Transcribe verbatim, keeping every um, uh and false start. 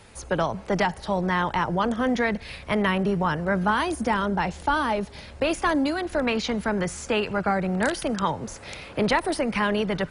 Hospital. The death toll now at one hundred ninety-one, revised down by five based on new information from the state regarding nursing homes. In Jefferson County, the